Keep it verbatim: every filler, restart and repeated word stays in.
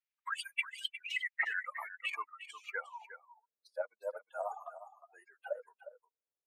presenters usually appeared on the Show Show Show. Later title title.